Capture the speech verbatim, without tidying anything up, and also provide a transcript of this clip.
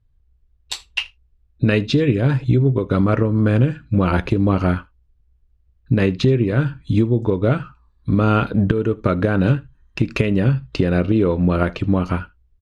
Nigeria yubo goga marom mene mwaka ki mwaka. Nigeria yubo goga ma dodo pa Ghana ki Kenya tyen aryo mwaka ki mwaka.